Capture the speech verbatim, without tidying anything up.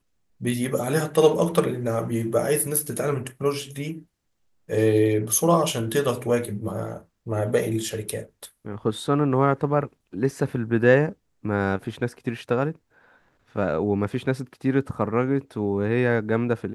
بيبقى عليها الطلب اكتر، لانها بيبقى عايز الناس تتعلم التكنولوجيا دي آه، بسرعة عشان تقدر تواكب مع مع باقي الشركات. يعني خصوصا ان هو يعتبر لسه في البداية، ما فيش ناس كتير اشتغلت، ف... وما فيش ناس كتير اتخرجت وهي جامدة في